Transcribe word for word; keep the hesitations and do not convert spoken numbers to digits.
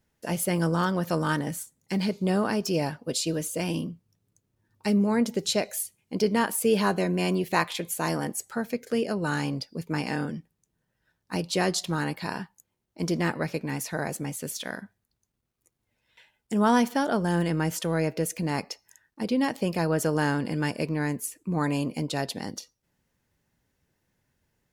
I sang along with Alanis and had no idea what she was saying. I mourned the chicks and did not see how their manufactured silence perfectly aligned with my own. I judged Monica and did not recognize her as my sister. And while I felt alone in my story of disconnect, I do not think I was alone in my ignorance, mourning, and judgment.